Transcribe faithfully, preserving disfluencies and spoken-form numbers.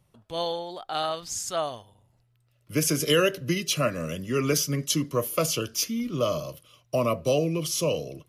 Bowl of Soul. This is Eric B. Turner, and you're listening to Professor T. Love on A Bowl of Soul